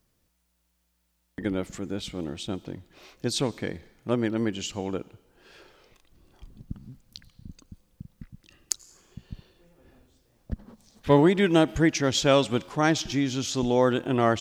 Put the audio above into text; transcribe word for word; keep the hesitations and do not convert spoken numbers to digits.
big enough for this one or something. It's okay. Let me let me just hold it. For we do not preach ourselves, but Christ Jesus the Lord, and our